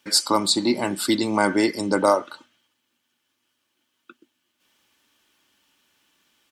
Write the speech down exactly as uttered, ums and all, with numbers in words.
legs clumsily and feeling my way in the dark.